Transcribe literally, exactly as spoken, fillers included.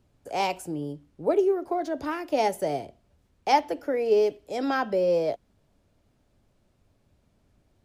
asked me, where do you record your podcast at? At the crib, in my bed.